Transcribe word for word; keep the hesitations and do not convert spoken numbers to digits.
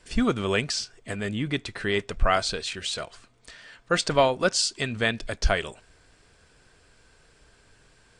few of the links, and then you get to create the process yourself. First of all, let's invent a title.